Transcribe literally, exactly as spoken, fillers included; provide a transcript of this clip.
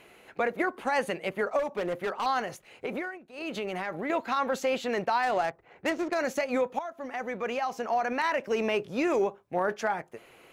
But if you're present, if you're open, if you're honest, if you're engaging and have real conversation and dialect, this is going to set you apart from everybody else and automatically make you more attractive.